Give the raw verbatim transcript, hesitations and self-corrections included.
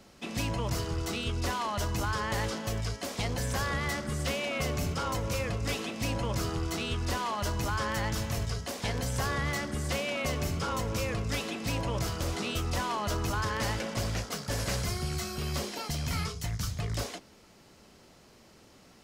People need not apply, and the sign said long-haired freaky people need not apply, and the sign said long-haired freaky people need not apply.